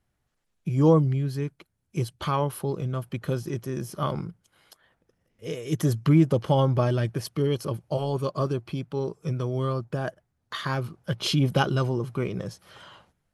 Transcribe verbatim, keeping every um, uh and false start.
your music is powerful enough because it is um it is breathed upon by like the spirits of all the other people in the world that have achieved that level of greatness.